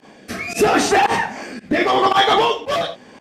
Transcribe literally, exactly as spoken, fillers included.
そしてデモの前がもう